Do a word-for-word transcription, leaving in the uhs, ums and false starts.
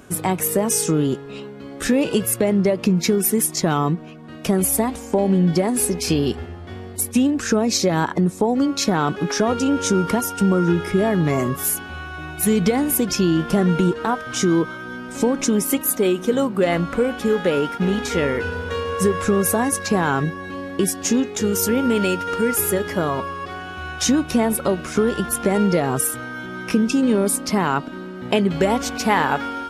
accessory. Pre-expander control system can set foaming density, steam pressure and foaming temp according to customer requirements. The density can be up to four to sixty kilograms per cubic meter. The process time is two to three minutes per cycle. Two kinds of pre-expanders, continuous tap and batch tap.